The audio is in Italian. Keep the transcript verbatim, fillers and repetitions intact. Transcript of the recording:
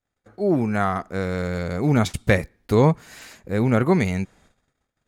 una, eh, un aspetto, eh, un argomento